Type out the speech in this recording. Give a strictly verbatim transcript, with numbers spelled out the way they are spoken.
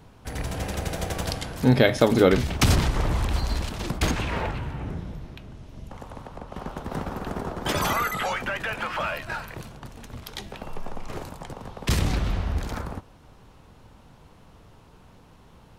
Okay, someone's got him. Hardpoint identified.